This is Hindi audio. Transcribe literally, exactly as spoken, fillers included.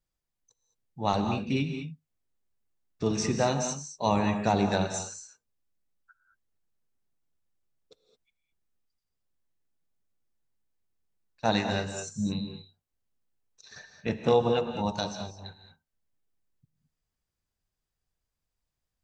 वाल्मीकि, तुलसीदास और कालिदास। कालिदास। हम्म ये तो मतलब बहुत आसान है।